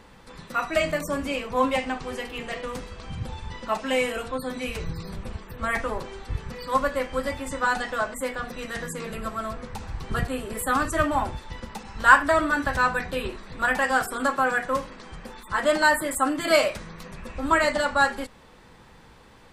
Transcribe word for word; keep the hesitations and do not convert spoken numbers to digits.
ಕಪ್ಲೆ ಸಂಜೆ ಹೋಮ್ಯಾಗ್ನ ಪೂಜೆಗೆ ಇಂದಟು ಕಪ್ಲೆ ರೂಪು ಸಂಜೆ మనటు శోభతే పూజకి శివాదటు అభిషేకంకి ఇందటు శివలింగమును బతి ఈ సంవత్సరము లాక్డౌన్ మంత కాబట్టి మరటగా సొంత పర్వటు అదెల్లాసి సందిరే ఉమ్మడి హైదరాబాద్